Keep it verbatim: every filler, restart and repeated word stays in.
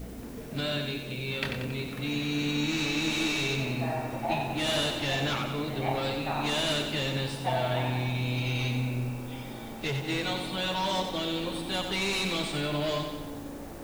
مالك يوم الدين إياك نعبد وإياك نستعين اهدنا الصراط المستقيم صراط